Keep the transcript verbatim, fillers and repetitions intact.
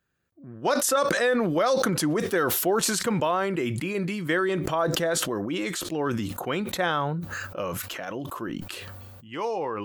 What's up and welcome to With Their Forces Combined, a D and D variant podcast where we explore the quaint town of Cattle Creek. You're